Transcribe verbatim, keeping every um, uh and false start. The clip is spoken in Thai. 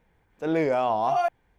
จะเหลือหรอ